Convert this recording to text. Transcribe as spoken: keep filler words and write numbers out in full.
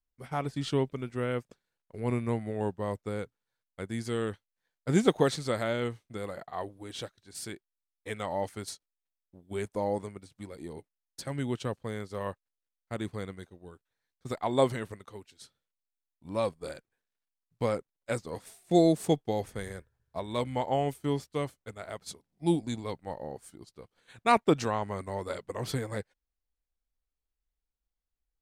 how does he show up in the draft? I want to know more about that. Like these are, these are questions I have that like I wish I could just sit in the office with all of them and just be like, yo, tell me what your plans are. How do you plan to make it work? Because like, I love hearing from the coaches. Love that. But as a full football fan, I love my on-field stuff, and I absolutely love my off-field stuff. Not the drama and all that, but I'm saying, like,